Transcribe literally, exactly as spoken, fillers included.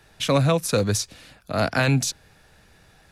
National Health Service. Uh, and